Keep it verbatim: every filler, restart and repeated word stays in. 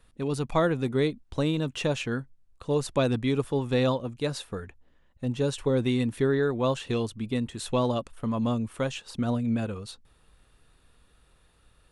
It was a part of the great plain of Cheshire, close by the beautiful Vale of Gesford, and just where the inferior Welsh hills begin to swell up from among fresh-smelling meadows.